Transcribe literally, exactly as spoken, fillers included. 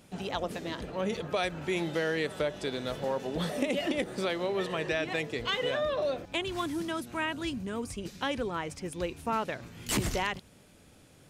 The Elephant Man? Well, he, by being very affected in a horrible way. Yeah. He was like, what was my dad yeah, thinking? I know! Yeah. Anyone who knows Bradley knows he idolized his late father. His dad